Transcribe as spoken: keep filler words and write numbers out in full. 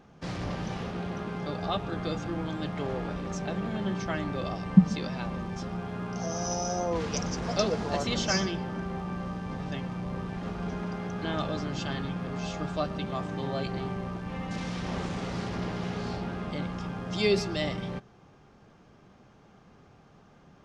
Go up or go through one of the doorways. I think I'm gonna try and go up, see what happens. Oh, yes. Oh, I see a shiny. I think. No, it wasn't a shiny. It was just reflecting off the lightning. And it confused me.